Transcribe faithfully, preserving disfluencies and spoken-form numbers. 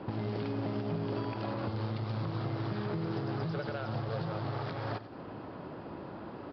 こちらからお願いします。